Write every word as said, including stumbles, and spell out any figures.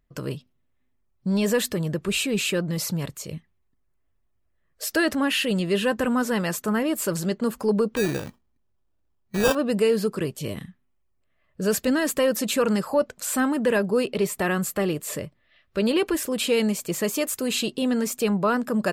твой. Ни за что не допущу еще одной смерти. Стоит машине, визжа тормозами, остановиться, взметнув клубы пыли. Я выбегаю из укрытия. За спиной остается черный ход в самый дорогой ресторан столицы. По нелепой случайности, соседствующий именно с тем банком,